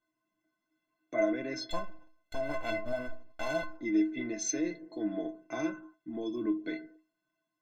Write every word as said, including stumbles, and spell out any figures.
Para ver esto, toma algún A y define C como A módulo P.